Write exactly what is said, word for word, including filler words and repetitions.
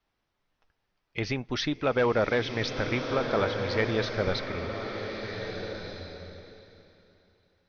És impossible veure res més terrible que les misèries que descriu.